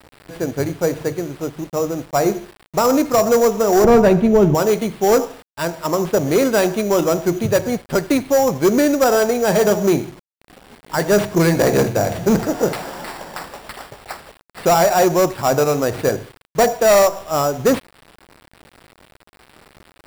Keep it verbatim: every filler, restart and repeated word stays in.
and thirty-five seconds. This was two thousand five. My only problem was my overall ranking was one eighty-four and amongst the male ranking was one fifty. That means thirty-four women were running ahead of me. I just couldn't digest that. So I, I worked harder on myself. But uh, uh, this